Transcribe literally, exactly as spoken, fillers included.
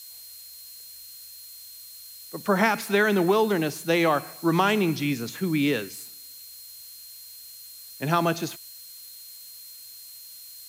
But perhaps there in the wilderness, they are reminding Jesus who he is and how much his